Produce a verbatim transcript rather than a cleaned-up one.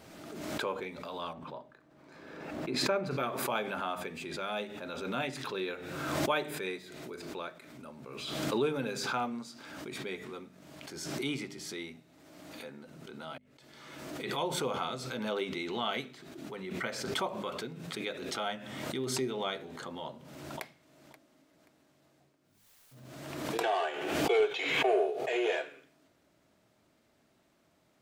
talking alarm clock. It stands about five and a half inches high and has a nice clear white face with black numbers. A luminous hands which make them easy to see in the night. It also has an L E D light. When you press the top button to get the time, you will see the light will come on. nine thirty-four a m